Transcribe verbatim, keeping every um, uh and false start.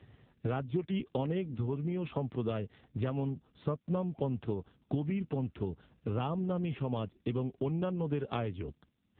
রাজ্যটি অনেক ধর্মীয় সম্প্রদায় যেমন সতনাম পন্থ, কবির পন্থ, রামনামী সমাজ এবং অন্যান্যদের আয়োজক।